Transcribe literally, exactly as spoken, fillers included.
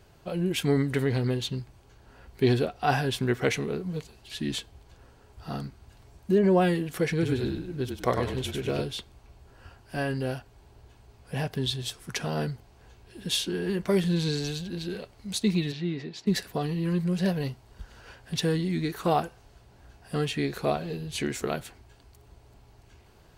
uh, some different kind of medicine, because I had some depression with, with disease. Um, they didn't know why depression goes with, with, with, with Parkinson's, but it does. And uh, what happens is over time, this, uh, Parkinson's is, is, is a sneaky disease. It sneaks up on you. You don't even know what's happening until you get caught. And once you get caught, it's yours for life.